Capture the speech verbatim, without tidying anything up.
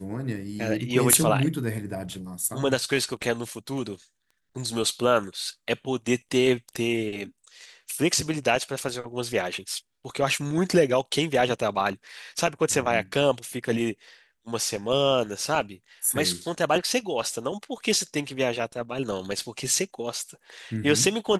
Amazônia e Cara, ele e eu vou te conheceu falar, muito da realidade de lá, uma sabe? das coisas que eu quero no futuro, um dos meus planos, é poder ter, ter flexibilidade para fazer algumas viagens. Porque eu acho muito legal quem viaja a trabalho. Sabe quando você vai a Uhum. campo, fica ali uma semana, sabe? Mas Sei. com um trabalho que você gosta. Não porque você tem que viajar a trabalho, não, mas porque você gosta. E eu Uhum. sempre